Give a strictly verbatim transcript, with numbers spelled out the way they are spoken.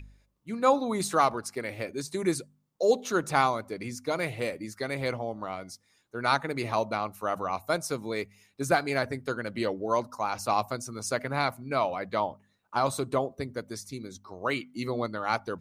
You know Luis Robert's going to hit. This dude is ultra talented. He's going to hit. He's going to hit home runs. They're not going to be held down forever offensively. Does that mean I think they're going to be a world-class offense in the second half? No, I don't. I also don't think that this team is great, even when they're at their